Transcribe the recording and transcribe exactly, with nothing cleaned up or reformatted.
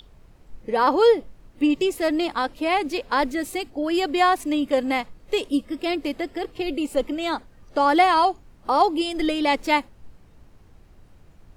Rahul! PT sir ने आखेआ ऐ जे अज्ज असें कोई अभ्यास नेईं करना ऐ ते इक घैंटे तक्कर खेढी सकने आं! तौले आओ, आओ गेंद लेई लैचै!